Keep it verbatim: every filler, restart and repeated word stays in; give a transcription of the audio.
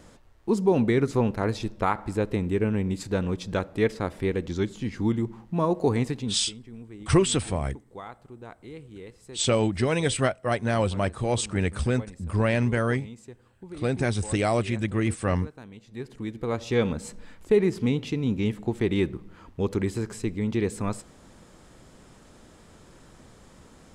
Os bombeiros voluntários de Tapes atenderam no início da noite da terça-feira, dezoito de julho, uma ocorrência de incêndio em um veículo crucified. So, joining us right now is my call screener, Clint Granberry. Clint has a theology degree from... completamente destruído pelas chamas. Felizmente, ninguém ficou ferido. Motoristas que seguiam em direção às